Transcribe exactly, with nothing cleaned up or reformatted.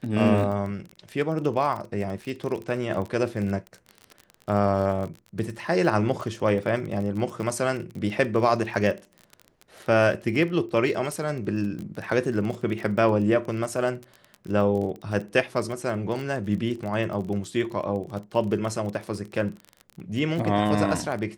آم، في برضو بعض، يعني في طرق تانية او كده، في انك آه بتتحايل على المخ شوية، فاهم؟ يعني المخ مثلا بيحب بعض الحاجات، فتجيب له الطريقة مثلا بال- بالحاجات اللي المخ بيحبها. وليكن مثلا لو هتحفظ مثلا جملة ببيت معين أو بموسيقى، أو هتطبل مثلا وتحفظ الكلمة دي، ممكن تحفظها اه. أسرع